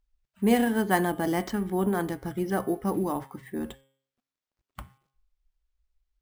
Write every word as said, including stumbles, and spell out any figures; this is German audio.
Mehrere seiner Ballette wurden an der Pariser Oper uraufgeführt.